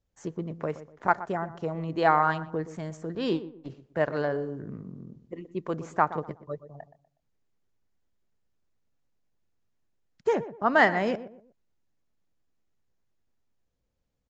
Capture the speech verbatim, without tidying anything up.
Sì, quindi puoi farti anche un'idea in quel senso lì per, l- per il tipo di statua che puoi fare. Sì, va bene. io-